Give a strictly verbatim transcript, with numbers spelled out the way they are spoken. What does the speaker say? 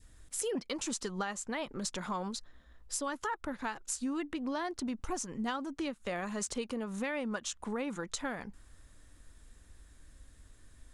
Seemed interested last night, Mister Holmes, so I thought perhaps you would be glad to be present now that the affair has taken a very much graver turn.